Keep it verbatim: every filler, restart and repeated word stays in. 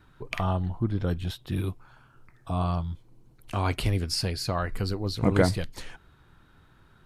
Um, who did I just do? Um, oh, I can't even say sorry because it wasn't released okay. yet.